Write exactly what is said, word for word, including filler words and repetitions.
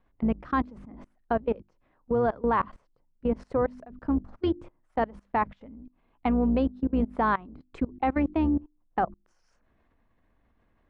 and the consciousness of it will at last be a source of complete satisfaction and will make you resigned to everything else.